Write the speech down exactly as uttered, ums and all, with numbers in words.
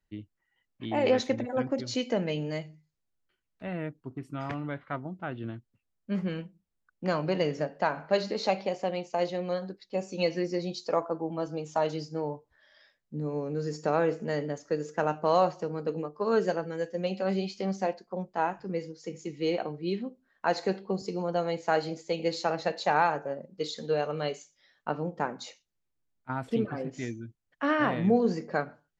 e, e É, eu vai acho que ser é pra mais ela tranquilo. curtir também, né? É, porque senão ela não vai ficar à vontade, né? Uhum. Não, beleza, tá. Pode deixar que essa mensagem eu mando, porque assim, às vezes a gente troca algumas mensagens no, no- nos stories, né, nas coisas que ela posta, eu mando alguma coisa, ela manda também, então a gente tem um certo contato, mesmo sem se ver ao vivo. Acho que eu consigo mandar uma mensagem sem deixar ela chateada, deixando ela mais à vontade. Ah, Que sim, com mais? certeza. Ah, É, música.